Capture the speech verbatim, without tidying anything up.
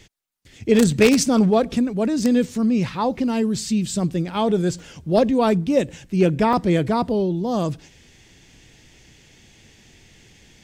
It is based on what can what is in it for me. How can I receive something out of this? What do I get? The agape, agapo love